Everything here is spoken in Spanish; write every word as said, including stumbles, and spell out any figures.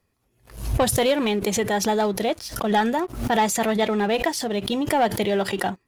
Posteriormente se traslada a Utrecht, Holanda, para desarrollar una beca sobre química bacteriológica.